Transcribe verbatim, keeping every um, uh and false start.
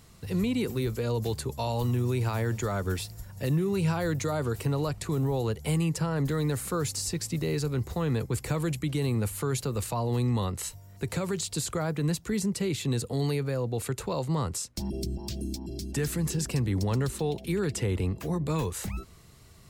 Immediately available to all newly hired drivers. A newly hired driver can elect to enroll at any time during their first sixty days of employment with coverage beginning the first of the following month. The coverage described in this presentation is only available for twelve months. Differences can be wonderful, irritating, or both.